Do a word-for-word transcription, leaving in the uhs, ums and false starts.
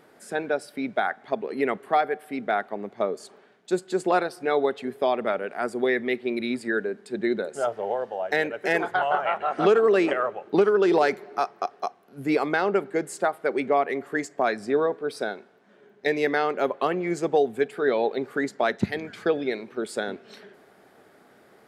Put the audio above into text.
send us feedback, public, you know, private feedback on the post. Just, just let us know what you thought about it as a way of making it easier to, to do this. That was a horrible idea. And, I think and it was mine. Literally, terrible. literally, like uh, uh, uh, the amount of good stuff that we got increased by zero percent, and the amount of unusable vitriol increased by ten trillion percent.